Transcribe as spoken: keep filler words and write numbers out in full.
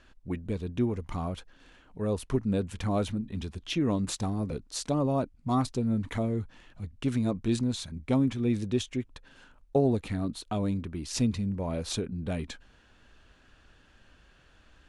We'd better do it apart, or else put an advertisement into the Chiron Star that Starlight, Marston and Co. are giving up business and going to leave the district, all accounts owing to be sent in by a certain date.